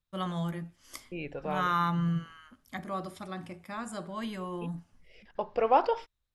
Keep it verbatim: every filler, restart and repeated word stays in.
l'amore. Sì, totale. Ma mm, hai provato a farla anche a casa poi Sì. o... Ho provato a